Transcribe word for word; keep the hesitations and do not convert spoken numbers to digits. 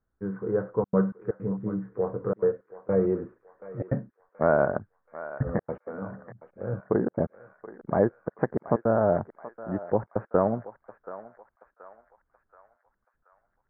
e as commodities que a gente exporta para eles. Né? É, é, pois é. Mas essa questão da, de exportação